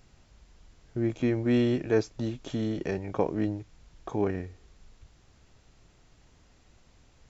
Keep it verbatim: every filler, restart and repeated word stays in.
Wee Kim Wee Leslie Kee and Godwin Koay